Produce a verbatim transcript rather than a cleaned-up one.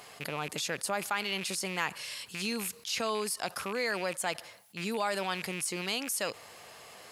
I'm going to like the shirt. So I find it interesting that you've chose a career where it's like, you are the one consuming. So